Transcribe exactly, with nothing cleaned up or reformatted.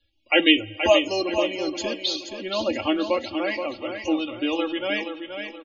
I made a buttload of money on tips, you know, like a hundred bucks a night. I was going to pull in a bill every night.